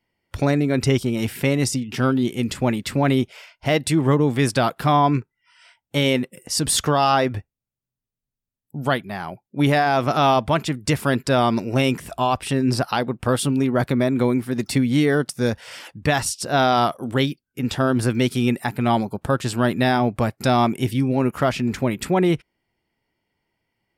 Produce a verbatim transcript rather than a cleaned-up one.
planning on taking a fantasy journey in twenty twenty, head to rotoviz dot com and subscribe right now. We have a bunch of different um, length options. I would personally recommend going for the two year. It's the best uh, rate in terms of making an economical purchase right now. But um, if you want to crush it in twenty twenty,